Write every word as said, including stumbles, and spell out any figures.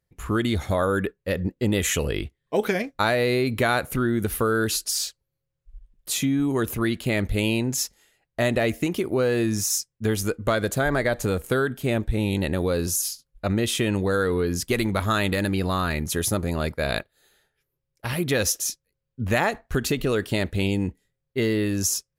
pretty hard initially. Okay. I got through the first two or three campaigns, and I think it was there's the, by the time I got to the third campaign, and it was a mission where it was getting behind enemy lines or something like that. I just that particular campaign is